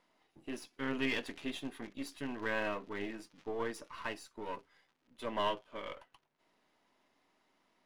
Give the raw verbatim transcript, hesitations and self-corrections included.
his early education from Eastern Railways Boys' High School, Jamalpur.